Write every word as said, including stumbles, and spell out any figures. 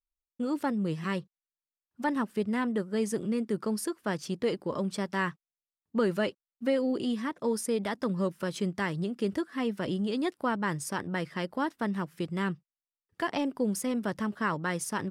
Ngữ văn mười hai. Văn học Việt Nam được gây dựng nên từ công sức và trí tuệ của ông cha ta. Bởi vậy, vê u i hát o xê đã tổng hợp và truyền tải những kiến thức hay và ý nghĩa nhất qua bản soạn bài khái quát văn học Việt Nam. Các em cùng xem và tham khảo bài soạn